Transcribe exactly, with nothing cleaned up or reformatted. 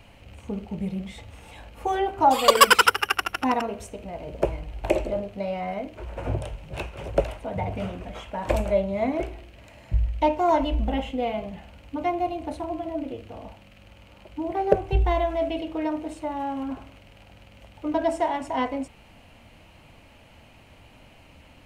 Full coverage. Full coverage. Parang lipstick na rin. Ayan. Gamit na yan. So, dati may brush pa akong ganyan. Ito, lip brush din. Maganda rin to. Saan ko ba nabili ito? Mura lang ito. Parang nabili ko lang to sa... Kumbaga sa, sa atin.